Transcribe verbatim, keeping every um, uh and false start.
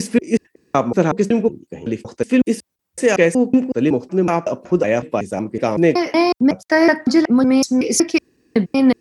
مختلف